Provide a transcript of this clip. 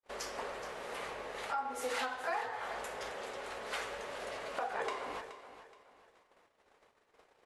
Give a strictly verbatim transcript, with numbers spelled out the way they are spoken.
अब इसे ढककर पका।